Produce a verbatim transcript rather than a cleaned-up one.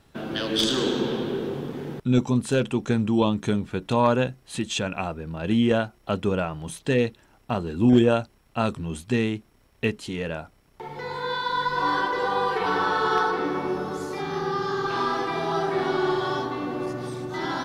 Në koncert u kënduan këngë fetare, siç janë Ave Maria, Adoramus Te, Alleluja, Agnus Dei e tjera.